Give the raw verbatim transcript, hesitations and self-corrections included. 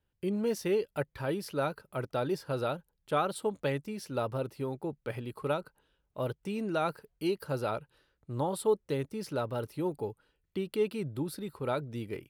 इनमें से अट्ठाईस लाख अड़तालीस हजार चार सौ पैंतीस लाभार्थियों को पहली खुराक और तीन लाख एक हजार नौ सौ तैंतीस लाभार्थियों को टीके की दूसरी खुराक दी गई।